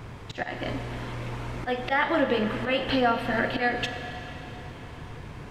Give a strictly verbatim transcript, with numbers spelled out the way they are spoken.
dragon. Like, that would have been great payoff for her character.